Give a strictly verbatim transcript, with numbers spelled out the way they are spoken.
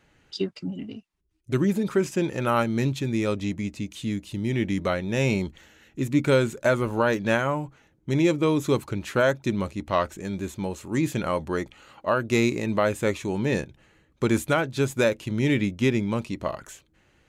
Q community. The reason Kristen and I mention the L G B T Q community by name is because, as of right now, many of those who have contracted monkeypox in this most recent outbreak are gay and bisexual men. But it's not just that community getting monkeypox.